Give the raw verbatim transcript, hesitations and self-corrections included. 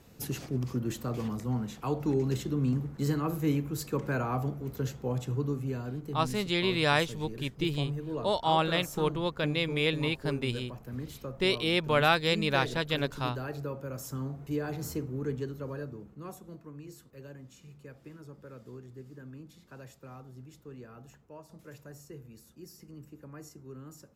Público do Estado do Amazonas autuou neste domingo dezenove veículos que operavam o transporte rodoviário intermunicipal असें जेह्ड़ी रिहाइश book कीती ही ओह् online फोटोआं कन्नै mail नेईं खंदी ही ते एह् बड़ा गै निराशाजनक हा da operação Viagem Segura Dia do Trabalhador. Nosso compromisso é garantir que apenas operadores devidamente cadastrados e vistoriados possam prestar esse serviço. Isso significa mais segurança